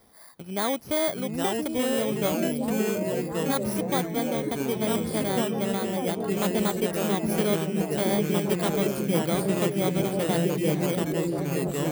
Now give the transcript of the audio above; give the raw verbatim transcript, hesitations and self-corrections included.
Znauce lub szczególną naukę, na przykład będą takie zajęcia realizowane jak matematyczno-przyrodnicze języka polskiego, chodzi o wyższe wiedzy.